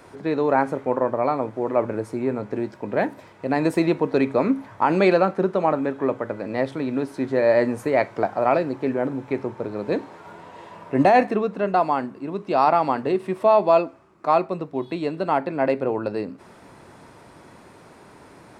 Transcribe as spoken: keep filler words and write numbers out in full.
இது ஏதோ ஒரு ஆன்சர் போடுறோன்றனால நம்ம போடல அப்படின்ற செய்தியை நான் தெரிவித்துக் கொள்கிறேன். ஏன்னா இந்த செய்தியை பொறுத்த வரைக்கும் அண்மையில் தான் திருத்தமானது மேற்கொள்ளப்பட்டது நேஷனல் இன்வெஸ்டிகேஷன் ஏஜென்சி ஆக்டில். அதனால் இந்த கேள்வியானது முக்கியத்துவம் பெறுகிறது. ரெண்டாயிரத்தி இருபத்தி ரெண்டாம் ஆண்டு இருபத்தி ஆறாம் ஆண்டு ஃபிஃபா வால் கால்பந்து போட்டி எந்த நாட்டில் நடைபெற உள்ளது?